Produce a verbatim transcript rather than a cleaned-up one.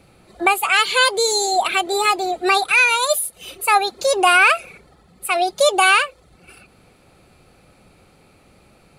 بس هادي هادي هادي my eyes sawi كده sawi كده